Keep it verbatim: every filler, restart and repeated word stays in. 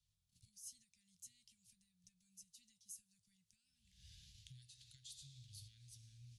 aussi de qualité, qui ont fait des, des bonnes études et qui savent de quoi ils parlent. Ouais, качественное образование за, наверное,